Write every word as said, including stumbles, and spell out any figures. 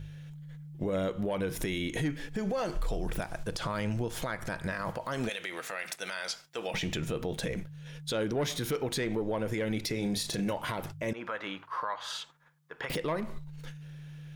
were one of the who who weren't called that at the time. We'll flag that now, but I'm going to be referring to them as the Washington football team. So the Washington football team were one of the only teams to not have anybody cross the picket line.